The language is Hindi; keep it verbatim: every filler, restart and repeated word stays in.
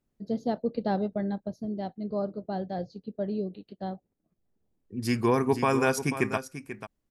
जैसे आपको किताबें पढ़ना पसंद है, आपने गौर गोपाल दास जी की पढ़ी होगी किताब। जी, गौर गोपाल दास की किताब